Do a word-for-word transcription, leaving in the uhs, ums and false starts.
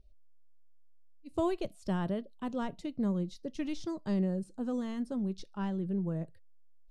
Before we get started, I'd like to acknowledge the traditional owners of the lands on which I live and work,